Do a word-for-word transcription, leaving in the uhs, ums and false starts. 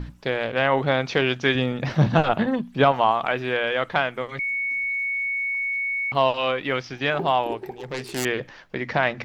对，但是我可能确实最近比较忙，而且要看的东西，然后有时间的话，我肯定会去会去看一看。